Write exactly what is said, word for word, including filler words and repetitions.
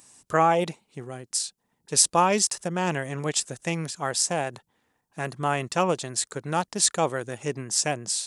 Bride, he writes, despised the manner in which the things are said, and my intelligence could not discover the hidden sense.